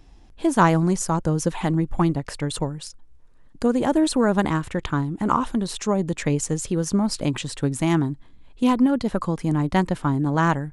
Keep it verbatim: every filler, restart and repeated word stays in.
His eye only saw those of Henry Poindexter's horse. Though the others were of an after time and often destroyed the traces he was most anxious to examine, he had no difficulty in identifying the latter.